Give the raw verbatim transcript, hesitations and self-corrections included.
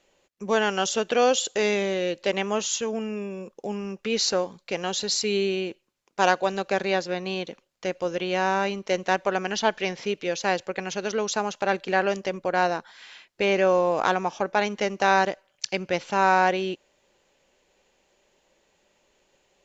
Bueno, nosotros eh, tenemos un, un piso que no sé si para cuándo querrías venir. Te podría intentar, por lo menos al principio, ¿sabes? Porque nosotros lo usamos para alquilarlo en temporada, pero a lo mejor para intentar empezar y